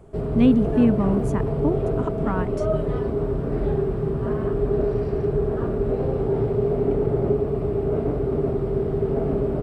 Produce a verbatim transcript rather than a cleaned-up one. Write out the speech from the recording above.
Lady Theobald sat bolt upright.